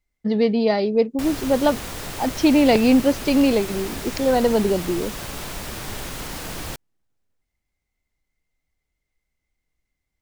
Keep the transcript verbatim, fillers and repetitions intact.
समझ में नहीं आई मेरे को कुछ, मतलब अच्छी नहीं लगी, इंटरेस्टिंग नहीं लगी, इसलिए मैंने बंद कर दी है।